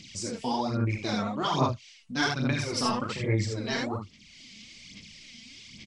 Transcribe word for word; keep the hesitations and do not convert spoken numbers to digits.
that fall underneath that umbrella, not the business opportunities in the network.